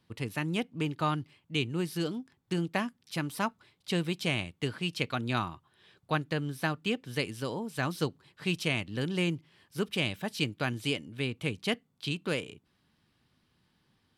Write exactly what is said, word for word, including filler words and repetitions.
một thời gian nhất bên con để nuôi dưỡng, tương tác, chăm sóc, chơi với trẻ từ khi trẻ còn nhỏ, quan tâm giao tiếp, dạy dỗ, giáo dục khi trẻ lớn lên, giúp trẻ phát triển toàn diện về thể chất, trí tuệ.